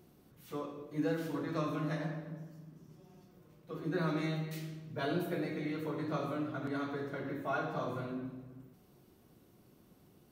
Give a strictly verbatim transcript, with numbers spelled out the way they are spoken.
सो इधर forty thousand है, तो इधर हमें बैलेंस करने के लिए फोर्टी थाउजेंड हम यहाँ पे थर्टी फाइव थाउजेंड